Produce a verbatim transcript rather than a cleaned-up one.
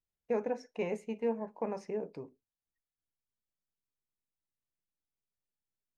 ¿Qué otros, qué sitios has conocido tú?